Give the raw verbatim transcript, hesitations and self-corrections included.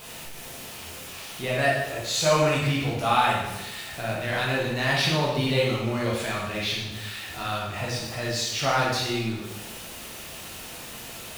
Yeah, that, that so many people died uh, there. I know the National D-Day Memorial Foundation um, has, has tried to